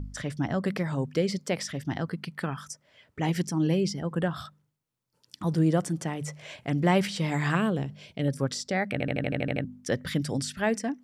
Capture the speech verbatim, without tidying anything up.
Het geeft mij elke keer hoop. Deze tekst geeft mij elke keer kracht. Blijf het dan lezen, elke dag. Al doe je dat een tijd. En blijf het je herhalen. En het wordt sterk en het begint te ontspruiten.